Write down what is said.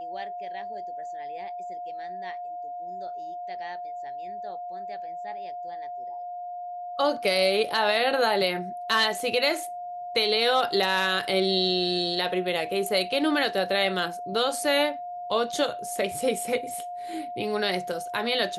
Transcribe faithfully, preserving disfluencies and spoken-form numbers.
averiguar qué rasgo de tu personalidad es el que manda en tu mundo y dicta cada pensamiento, ponte a pensar y actúa natural. Ok, a ver, dale. Ah, si querés, te leo la, el, la primera, que dice, ¿qué número te atrae más? doce, ocho, seiscientos sesenta y seis. Ninguno de estos. A mí el ocho.